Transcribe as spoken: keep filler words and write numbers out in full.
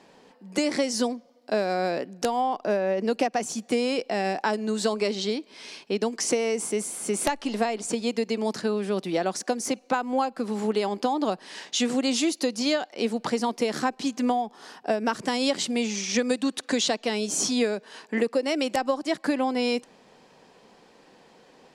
des raisons euh, dans euh, nos capacités euh, à nous engager. Et donc c'est ça qu'il va essayer de démontrer aujourd'hui. Alors comme c'est pas moi que vous voulez entendre, je voulais juste dire et vous présenter rapidement euh, Martin Hirsch, mais je me doute que chacun ici euh, le connaît, mais d'abord dire que l'on est